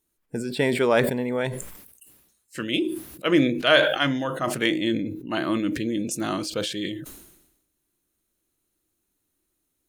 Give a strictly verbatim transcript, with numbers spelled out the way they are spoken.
Has it changed your life in any way? For me? I mean, I, I'm more confident in my own opinions now, especially...